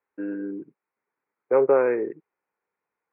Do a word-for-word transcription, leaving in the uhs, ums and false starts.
嗯，像在